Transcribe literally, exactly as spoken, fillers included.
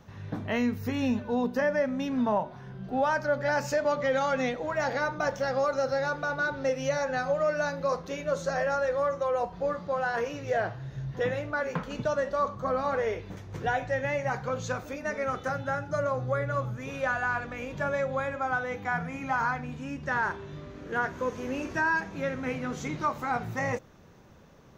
En fin, ustedes mismos. Cuatro clases boquerones, una gamba extra gorda, otra gamba más mediana, unos langostinos exagerados de gordos, los pulpos, las idias. Tenéis marisquitos de todos colores. Ahí tenéis las consafinas que nos están dando los buenos días, la almejita de Huelva, la de Carril, las anillitas, las coquinitas y el mejilloncito francés.